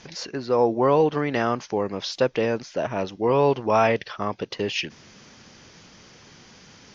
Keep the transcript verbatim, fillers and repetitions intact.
Dance is a world-renowned form of step dance that has worldwide competition.